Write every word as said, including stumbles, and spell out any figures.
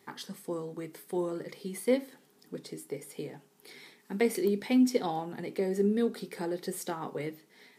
actual foil with foil adhesive, which is this here. And basically you paint it on and it goes a milky colour to start with,